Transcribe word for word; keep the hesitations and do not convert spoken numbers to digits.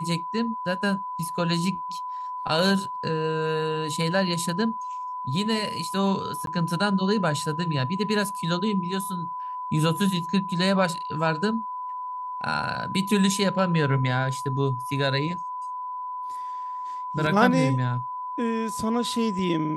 diyecektim. Zaten psikolojik ağır e, şeyler yaşadım. Yine işte o sıkıntıdan dolayı başladım ya. Bir de biraz kiloluyum biliyorsun. yüz otuz yüz kırk kiloya baş, vardım. Aa, bir türlü şey yapamıyorum ya işte bu sigarayı. Bırakamıyorum Yani ya. e, sana şey diyeyim.